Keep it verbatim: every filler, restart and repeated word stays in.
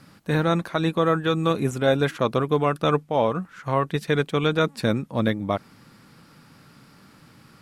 Tehran খালি করার জন্য ইসরায়েলের সতর্কবার্তার পর শহরটি ছেড়ে চলে যাচ্ছেন অনেক বাসিন্দা।